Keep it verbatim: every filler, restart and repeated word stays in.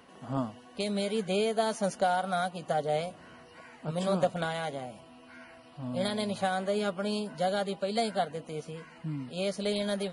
हाँ कि मेरी देह दा संस्कार ना किया जाए, मैनू दफनाया जाए। हाँ। इन्हां ने निशानदेही अपनी जगह दी पहला ही कर दित्ती सी, इस लई इन्हां दी